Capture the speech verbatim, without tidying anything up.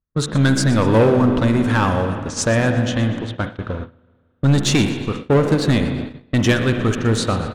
was commencing a low and plaintive howl at the sad and shameful spectacle, when the chief put forth his hand and gently pushed her aside.